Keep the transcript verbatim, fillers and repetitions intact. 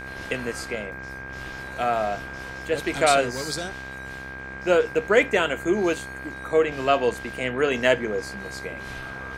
in this game. Uh, just what, because... I'm sorry, what was that? The, the breakdown of who was coding the levels became really nebulous in this game.